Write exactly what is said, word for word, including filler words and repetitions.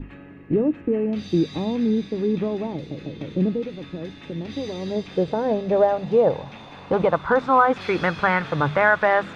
You'll experience the all-new Cerebral Way, an innovative approach to mental wellness designed around you. You'll get a personalized treatment plan from a therapist,